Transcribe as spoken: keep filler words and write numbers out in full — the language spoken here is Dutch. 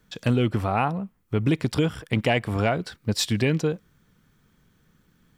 en leuke verhalen. We blikken terug en kijken vooruit met studenten